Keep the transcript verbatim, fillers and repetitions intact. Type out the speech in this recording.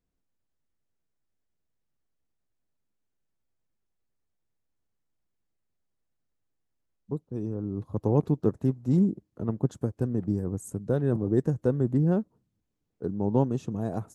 بص، هي الخطوات والترتيب دي انا ما كنتش بهتم بيها، بس صدقني لما بقيت اهتم بيها الموضوع ماشي معايا احسن.